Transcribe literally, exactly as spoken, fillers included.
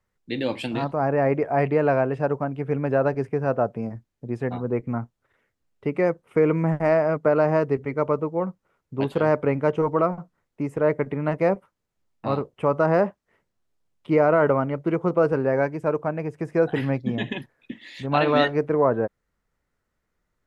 दे दे, option दे। हाँ तो अरे आइडिया आइडिया लगा ले, शाहरुख खान की फिल्में ज्यादा किसके साथ आती हैं रिसेंट हाँ। में, देखना। ठीक है, फिल्म है, पहला है दीपिका पादुकोण, अच्छा। दूसरा है प्रियंका चोपड़ा, तीसरा है कटरीना कैफ, हाँ। और चौथा है कियारा आडवाणी। अब तुझे खुद पता चल जाएगा कि शाहरुख खान ने किस किस के साथ फिल्में की हैं, दिमाग मैं लगा के तेरे को आ जाए।